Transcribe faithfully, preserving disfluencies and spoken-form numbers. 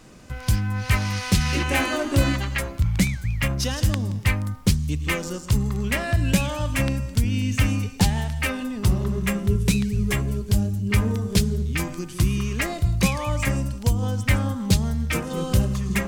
It was a cool and lovely breezy afternoon. How did you feel when you got no hurt? You could feel it cause it was the month of June.